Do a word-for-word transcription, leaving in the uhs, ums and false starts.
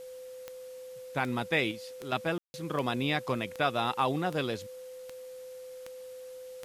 Tanmateix, la pelvis romania connectada a una de les